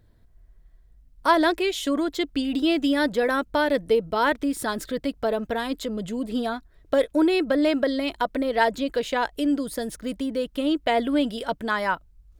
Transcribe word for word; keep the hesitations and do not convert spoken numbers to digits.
हालां के शुरू च पीढ़ियें दियां ज'ड़ां भारत दे बाह्‌र दी सांस्कृतिक परंपराएं च मजूद हियां, पर उ'नें बल्लें बल्लें अपने राज्यें कशा हिंदू संस्कृति दे केईं पैह्‌लुएं गी अपनाया।